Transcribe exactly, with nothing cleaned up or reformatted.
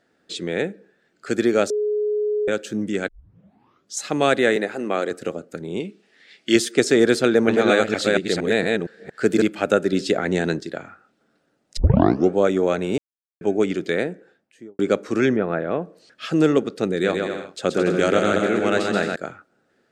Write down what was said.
심에 그들이 가서 준비하려 사마리아인의 한 마을에 들어갔더니 예수께서 예루살렘을 향하여 가시기 때문에 그들이 받아들이지 아니하는지라. 야고보와 요한이 보고 이르되 주여 우리가 불을 명하여 하늘로부터 내려 저들을 멸하기를 원하시나이까.